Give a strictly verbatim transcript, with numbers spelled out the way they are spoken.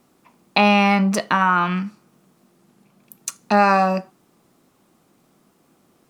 And um, uh,